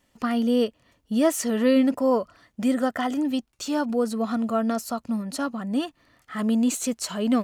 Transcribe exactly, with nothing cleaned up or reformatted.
तपाईँले यस ऋणको दीर्घकालीन वित्तीय बोझ वहन गर्न सक्नुहुन्छ भन्ने हामी निश्चित छैनौँ।